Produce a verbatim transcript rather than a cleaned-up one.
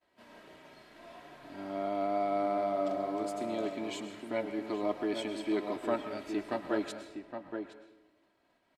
Uh, listing the other conditions for prevent vehicle operation of this vehicle. Front, let's see, front brakes, front brakes.